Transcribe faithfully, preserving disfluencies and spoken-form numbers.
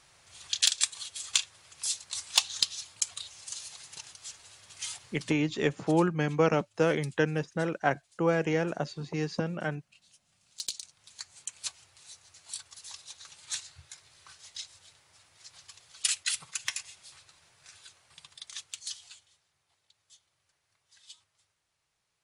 It is a full member of the International Actuarial Association and